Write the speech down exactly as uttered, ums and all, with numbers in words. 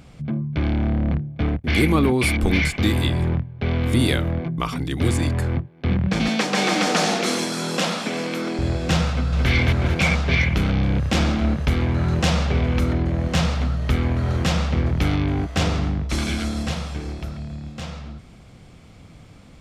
gemallos punkt de. Wir machen die Musik.